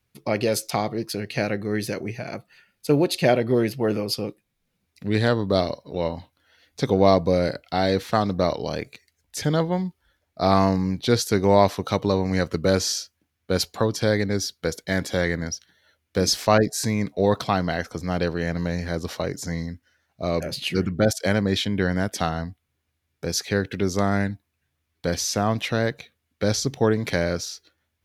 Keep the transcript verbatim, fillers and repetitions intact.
I guess, topics or categories that we have. So which categories were those, Hook? We have about, well, it took a while, but I found about like ten of them. Um, just to go off a couple of them, we have the best best protagonist, best antagonist, best fight scene or climax, because not every anime has a fight scene. Uh, That's true. The best animation during that time, best character design, best soundtrack, best supporting cast,